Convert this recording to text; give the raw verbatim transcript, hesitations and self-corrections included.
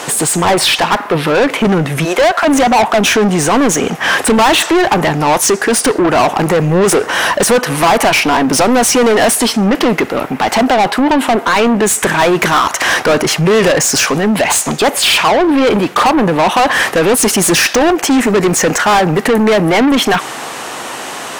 ist es meist stark bewölkt. Hin und wieder können Sie aber auch ganz schön die Sonne sehen. Zum Beispiel an der Nordseeküste oder auch an der Mosel. Es wird weiter schneien, besonders hier in den östlichen Mittelgebirgen, bei Temperaturen von ein bis drei Grad. Deutlich milder ist es schon im Westen. Und jetzt schauen wir in die kommende Woche. Da wird sich dieses Sturmtief über dem zentralen Mittelmeer nämlich nach